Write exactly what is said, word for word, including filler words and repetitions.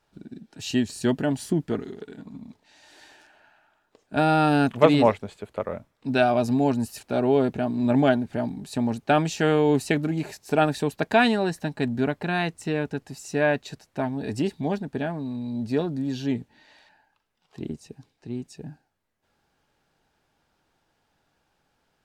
Вообще все прям супер. А, возможности треть... второе. Да, возможности второе. Прям нормально, прям все может. Там еще у всех других странах все устаканилось, там какая-то бюрократия, вот это вся, что-то там. Здесь можно прям делать движи. Третье, третье.